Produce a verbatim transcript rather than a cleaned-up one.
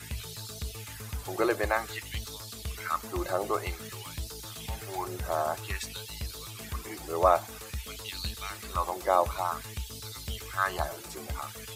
ผมก็เลยไปนั่งคิดนะครับดูทั้งตัวเองด้วยข้อมูลหาเคสสตั๊ดี้แล้วก็ดูคนอื่นด้วยว่ามันมีอะไรบ้างที่เราต้องก้าวข้ามแล้วก็มีอยู่ห้าอย่างจริงๆนะครับ